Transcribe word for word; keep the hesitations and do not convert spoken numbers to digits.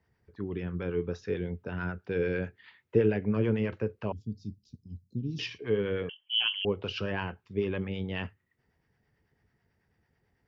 úriemberről beszélünk, tehát ö, tényleg nagyon értette a focit akkor is, ö, volt a saját véleménye